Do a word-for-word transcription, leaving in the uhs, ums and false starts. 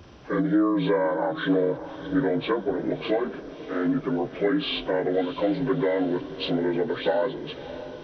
And here's uh, optional, you know, temp what it looks like, and you can replace uh, the one that comes with the gun with some of those other sizes.